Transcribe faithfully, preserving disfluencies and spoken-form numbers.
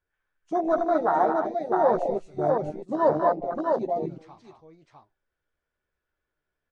中国的未来或许只能乐观地寄托一场。